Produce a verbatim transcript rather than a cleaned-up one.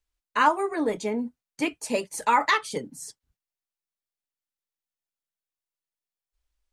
Our religion dictates our actions.